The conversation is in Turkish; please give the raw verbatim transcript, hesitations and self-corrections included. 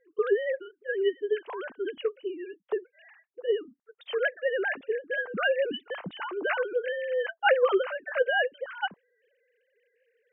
Buraya sayesinde konusunu çok iyi yürüttüm. Çanakları merkezden böyle üstten çamdanlı Ayvalık'a kadar ki.